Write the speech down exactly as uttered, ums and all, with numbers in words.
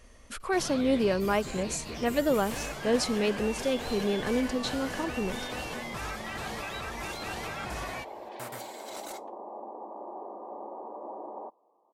Of course I knew the unlikeness. Nevertheless, those who made the mistake paid me an unintentional compliment.